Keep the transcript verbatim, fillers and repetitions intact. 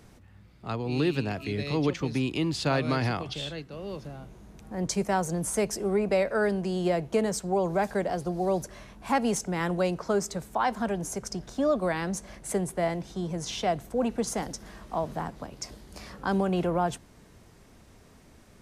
I will live in that vehicle, which will be inside my house. In two thousand six, Uribe earned the uh, Guinness World Record as the world's heaviest man, weighing close to five hundred sixty kilograms. Since then, he has shed forty percent of that weight. I'm Monita Raj.